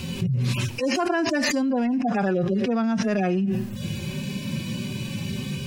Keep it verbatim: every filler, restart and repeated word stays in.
Esa transacción de venta para el hotel que van a hacer ahí